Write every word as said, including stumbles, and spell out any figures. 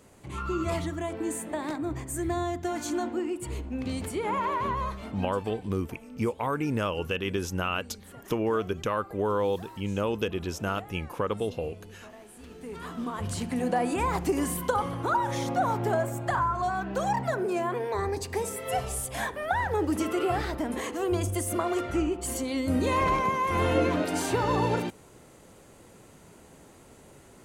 Я же врать не стану, знаю точно быть беде. Marvel movie. You already know that it is not Thor, the Dark World. You know that it is not the Incredible Hulk. Мальчик-людоед, и стоп! А что-то стало дурно мне. Мамочка здесь, мама будет рядом. Вместе с мамой ты сильнее. Черт!